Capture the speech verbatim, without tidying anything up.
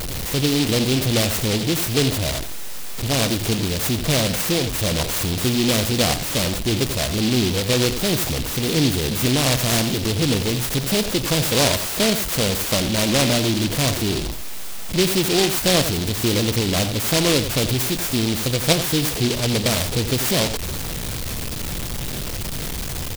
for the England International this winter. Vardy could be a superb short-term option for United up front with the club in need of a replacement for the injured Zlatan Ibrahimovic to take the pressure off first-choice frontman Romelu Lukaku. This is all starting to feel a little like the summer of twenty sixteen for the Foxes, who on the back of the shock